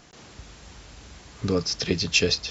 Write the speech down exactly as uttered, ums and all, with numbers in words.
двадцать третья часть